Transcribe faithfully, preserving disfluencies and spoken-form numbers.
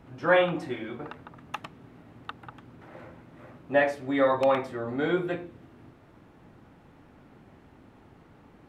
drain tube. Next, we are going to remove the